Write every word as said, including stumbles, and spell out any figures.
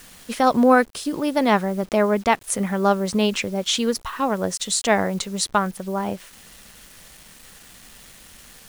He felt more acutely than ever that there were depths in her lover's nature that she was powerless to stir into responsive life.